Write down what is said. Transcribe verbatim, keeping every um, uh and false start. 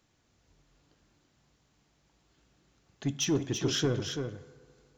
Ты чё, петушара?